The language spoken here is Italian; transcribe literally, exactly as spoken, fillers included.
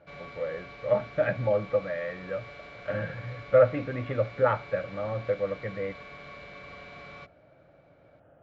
questo è molto meglio. Però sì, tu dici lo splatter, no? Cioè quello che vedi.